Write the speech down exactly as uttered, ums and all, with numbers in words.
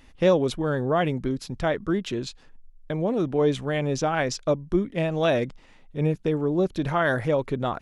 Hale was wearing riding boots and tight breeches, and one of the boys ran his eyes up boot and leg, and if they were lifted higher, Hale could not